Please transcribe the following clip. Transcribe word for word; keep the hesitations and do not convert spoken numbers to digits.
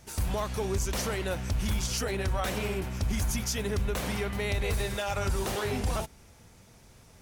Marco is a trainer, he's training Raheem. He's teaching him to be a man in and out of the ring.